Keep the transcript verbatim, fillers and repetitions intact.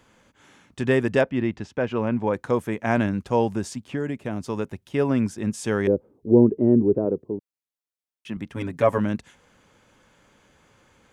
Today, the deputy to Special Envoy Kofi Annan told the Security Council that the killings in Syria won't end without a police between the government